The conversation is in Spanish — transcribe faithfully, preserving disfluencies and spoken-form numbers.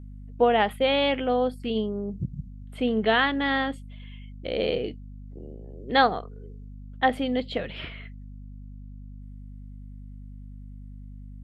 por hacerlo, sin, sin ganas. eh, no, así no es chévere.